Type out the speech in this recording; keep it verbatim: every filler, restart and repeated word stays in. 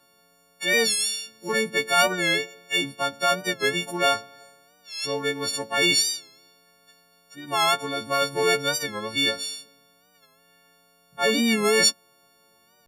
Es una impecable e impactante película sobre nuestro país, filmada con las más modernas tecnologías. Ahí no es